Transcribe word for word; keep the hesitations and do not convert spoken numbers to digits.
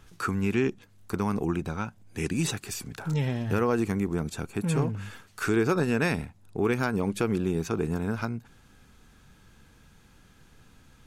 금리를 그동안 올리다가 내리기 시작했습니다. 예. 여러 가지 경기 부양착했죠. 음. 그래서 내년에 올해 한 영 점 일이에서 내년에는 한